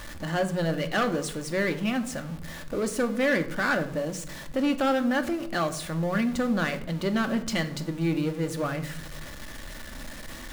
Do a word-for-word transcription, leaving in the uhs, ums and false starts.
The husband of the eldest was very handsome, but was so very proud of this that he thought of nothing else from morning till night, and did not attend to the beauty of his wife.